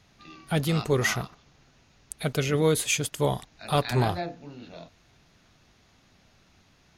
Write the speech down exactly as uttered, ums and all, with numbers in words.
Один Пуруша — это живое существо, Атма.